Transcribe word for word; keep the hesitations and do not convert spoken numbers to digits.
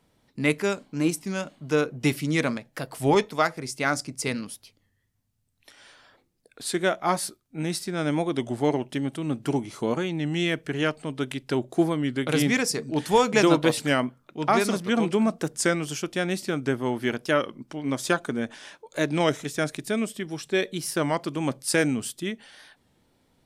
Нека наистина да дефинираме какво е това християнски ценности. Сега аз наистина не мога да говоря от името на други хора и не ми е приятно да ги тълкувам и да ги Разбира се, от твоя гледна да обяснявам. Аз разбирам точка. Думата ценност, защото тя наистина девалвира. Тя навсякъде. Едно е християнски ценности, въобще и самата дума ценности